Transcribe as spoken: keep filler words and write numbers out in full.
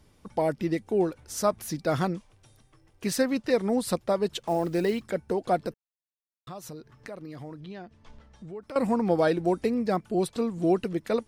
Party ਦੇ ਕੋਲ ਸੱਤ ਸੀਟਾਂ ਹਨ। ਕਿਸੇ ਵੀ ਧਿਰ ਨੂੰ ਸੱਤਾ ਵਿੱਚ ਆਉਣ ਦੇ ਲਈ ਘੱਟੋ ਘੱਟ ਹਾਸਲ ਕਰਨੀਆਂ ਹੋਣਗੀਆਂ। ਵੋਟਰ ਹੁਣ ਮੋਬਾਈਲ ਵੋਟਿੰਗ ਜਾਂ ਪੋਸਟਲ ਵੋਟ ਵਿਕਲਪ